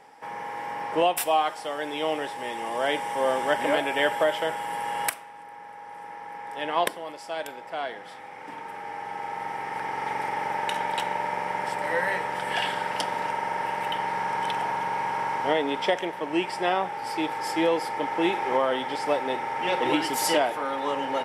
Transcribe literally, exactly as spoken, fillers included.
glove box are in the owner's manual, right, for recommended yep. air pressure, and also on the side of the tires. All right, and you're checking for leaks now to see if the seal's complete, or are you just letting it yep, adhesive set for a little?